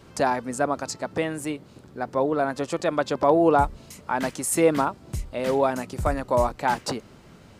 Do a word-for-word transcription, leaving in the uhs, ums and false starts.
amezama katika penzi la Paula, na chochote ambacho Paula anakisema huwa e, anakifanya kwa wakati.